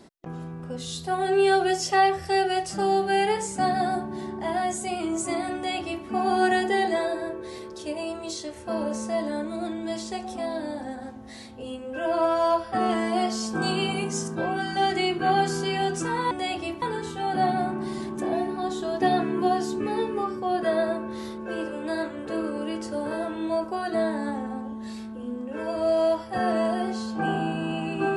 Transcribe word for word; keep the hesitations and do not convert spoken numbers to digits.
کاش دنیا به چرخه به تو برسم، از این زندگی پر دلم، کی میشه فاصلمون بشه کم؟ این راهش نیست قلدی باشی و زندگی پنه شدم، تنها شدم باش من با خودم، میدونم دوری تو اما گلم.